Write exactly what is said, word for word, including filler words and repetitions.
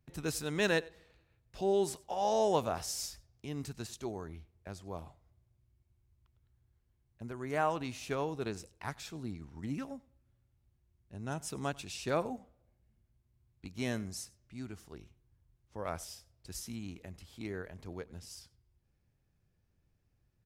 to this in a minute, pulls all of us into the story as well. And the reality show that is actually real and not so much a show begins beautifully for us to see and to hear and to witness.